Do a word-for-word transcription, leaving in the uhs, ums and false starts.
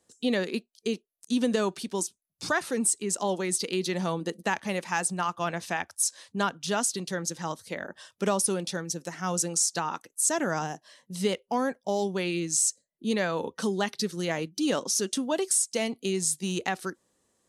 you know, it, it even though people's preference is always to age in home, that that kind of has knock-on effects, not just in terms of healthcare, but also in terms of the housing stock, et cetera, that aren't always, you know, collectively ideal. So to what extent is the effort